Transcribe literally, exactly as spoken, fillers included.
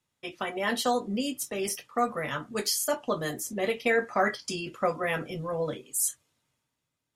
a financial needs-based program which supplements Medicare Part D program enrollees.